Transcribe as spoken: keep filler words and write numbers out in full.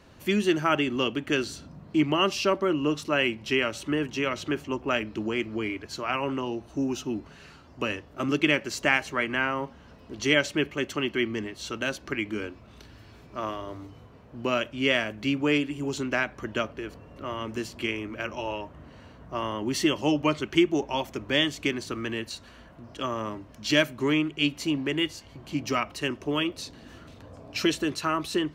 confusing how they look, because Iman Shumpert looks like J R Smith. J R Smith looked like Dwayne Wade. So I don't know who's who. But I'm looking at the stats right now. J R Smith played twenty-three minutes, so that's pretty good. Um, but yeah, D Wade, he wasn't that productive um, this game at all. Uh, we see a whole bunch of people off the bench getting some minutes. Um, Jeff Green, eighteen minutes. He dropped ten points. Tristan Thompson,